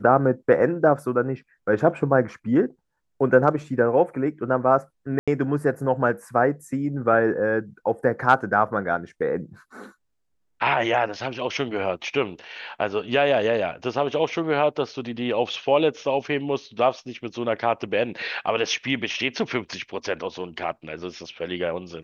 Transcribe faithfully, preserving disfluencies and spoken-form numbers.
damit beenden darfst oder nicht. Weil ich habe schon mal gespielt und dann habe ich die da draufgelegt und dann war es, nee, du musst jetzt nochmal zwei ziehen, weil äh, auf der Karte darf man gar nicht beenden. Ah ja, das habe ich auch schon gehört, stimmt. Also ja, ja, ja, ja, das habe ich auch schon gehört, dass du die, die aufs Vorletzte aufheben musst. Du darfst nicht mit so einer Karte beenden. Aber das Spiel besteht zu fünfzig Prozent aus so einen Karten, also ist das völliger Unsinn.